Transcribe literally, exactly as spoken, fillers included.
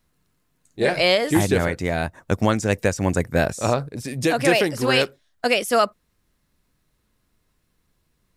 Yeah, there is. I had difference. no idea. Like one's like this and one's like this. Uh huh. It's a di- okay, different wait, grip. So wait. Okay, so a